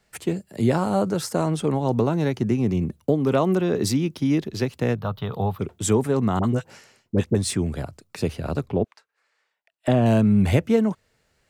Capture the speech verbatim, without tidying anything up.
Ja, daar staan zo nogal belangrijke dingen in. Onder andere zie ik hier, zegt hij, dat je over zoveel maanden met pensioen gaat. Ik zeg, ja, dat klopt. Um, heb jij nog